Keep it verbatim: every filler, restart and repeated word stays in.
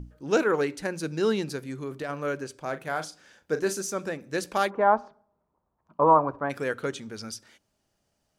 literally tens of millions of you who have downloaded this podcast. But this is something, this podcast, along with, frankly, our coaching business,